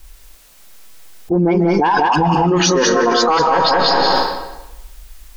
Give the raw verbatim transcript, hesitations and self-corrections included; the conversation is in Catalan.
Comença amb un ús de les coses